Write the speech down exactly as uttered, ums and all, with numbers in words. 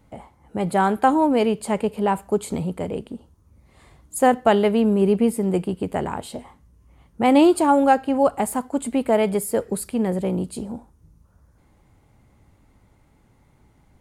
میں جانتا ہوں میری اچھا کے خلاف کچھ نہیں کرے گی۔ سر پلوی میری بھی زندگی کی تلاش ہے، میں نہیں چاہوں گا کہ وہ ایسا کچھ بھی کرے جس سے اس کی نظریں نیچی ہوں۔